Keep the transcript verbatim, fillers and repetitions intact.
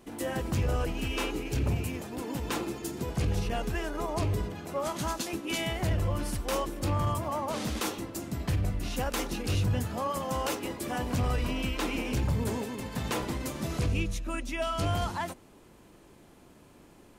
دریایی بود شب رو با همه اسقف‌هاش، شب چشمه های تنهایی بود هیچ کجا از